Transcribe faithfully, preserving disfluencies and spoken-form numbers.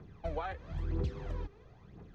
ไว้